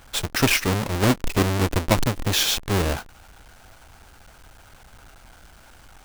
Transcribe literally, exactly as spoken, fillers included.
Sir Tristram awoke him with the butt of his spear.